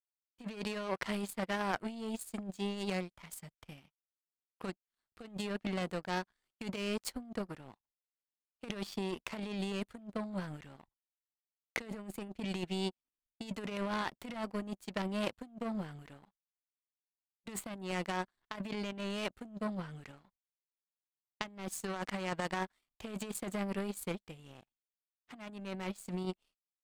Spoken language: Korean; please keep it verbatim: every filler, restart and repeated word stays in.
디베리오 가이사가 위에 있은 지 열다섯 해, 곧 본디오 빌라도가 유대의 총독으로, 헤롯이 갈릴리의 분봉왕으로, 그 동생 빌립이 이두레와 드라고니 지방의 분봉왕으로, 루사니아가 아빌레네의 분봉왕으로, 안나스와 가야바가 대제사장으로 있을 때에 하나님의 말씀이